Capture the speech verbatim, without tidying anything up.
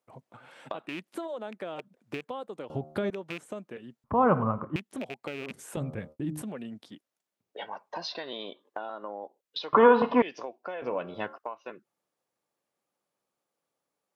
だっていつもなんかデパートとか北海道物産展いっぱいあるもん。なんかいつも北海道物産展いつも人気。いやまあ確かにあの食料自給率北海道はにひゃくパーセント